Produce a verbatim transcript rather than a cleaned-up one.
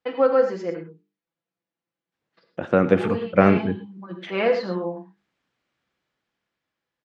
el juego desde cero. Bastante Uy, frustrante. muy teso.